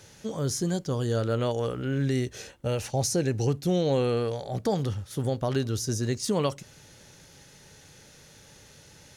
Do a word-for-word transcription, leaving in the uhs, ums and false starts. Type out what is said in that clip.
Euh, sénatoriales. Alors, euh, les euh, Français, les Bretons euh, entendent souvent parler de ces élections, alors que